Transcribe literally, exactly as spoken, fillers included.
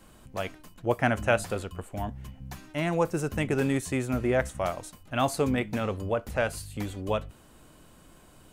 like what kind of test does it perform, and what does it think of the new season of The X-Files. And also make note of what tests use what